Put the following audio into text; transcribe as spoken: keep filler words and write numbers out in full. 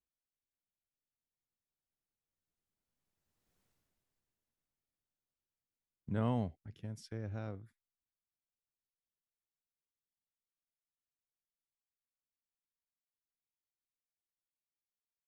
No, I can't say I have.